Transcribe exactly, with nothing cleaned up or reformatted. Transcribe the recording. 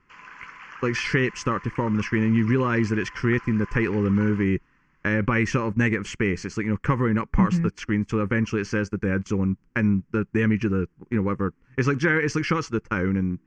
like shapes start to form on the screen, and you realise that it's creating the title of the movie uh, by sort of negative space. It's like, you know, covering up parts mm-hmm. of the screen, so eventually it says the Dead Zone in the, the image of the, you know, whatever. It's like it's like shots of the town and